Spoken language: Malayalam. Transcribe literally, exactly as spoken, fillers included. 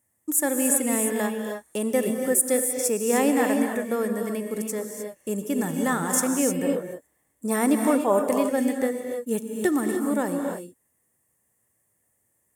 സർവീസിനായുള്ള എൻ്റെ റിക്വസ്റ്റ് ശരിയായി നടന്നിട്ടുണ്ടോ എന്നതിനെക്കുറിച്ച് എനിക്ക് നല്ല ആശങ്കയുണ്ട്. ഞാനിപ്പോൾ ഹോട്ടലിൽ വന്നിട്ട് എട്ട് മണിക്കൂറായി.